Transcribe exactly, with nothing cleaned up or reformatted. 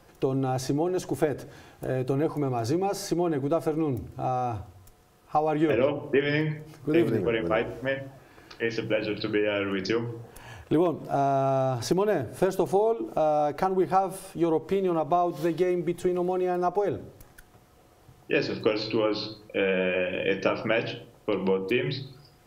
τον Simone Scuffet. Ε, τον έχουμε μαζί μας. Simone, good afternoon. Uh, how are you? Hello, good evening. Good evening. Thank you for inviting me. It's a pleasure to be here with you. Λοιπόν, uh, Simone, first of all, uh, can we have your opinion about the game between Omonia and Apoel? Yes, of course, it was uh, a tough match for both teams.